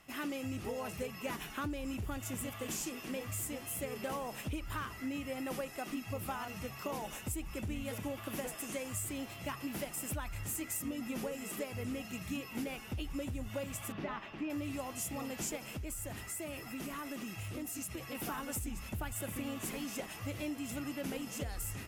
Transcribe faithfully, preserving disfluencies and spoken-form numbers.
How many bars they got? How many punches if they shit makes sense at all? Hip-hop needing a wake-up, he provided the call. Sick of B S gon' confess today's scene. Got me vexed, it's like six million ways that a nigga get neck. Eight million ways to die. Damn, they all just wanna check. It's a sad reality. M C spitting fallacies. Fights of fantasia. The indies really the majors.